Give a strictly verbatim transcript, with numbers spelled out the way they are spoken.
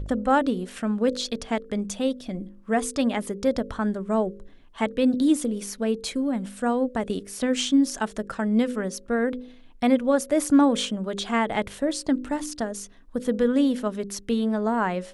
The body from which it had been taken, resting as it did upon the rope, had been easily swayed to and fro by the exertions of the carnivorous bird, and it was this motion which had at first impressed us with the belief of its being alive.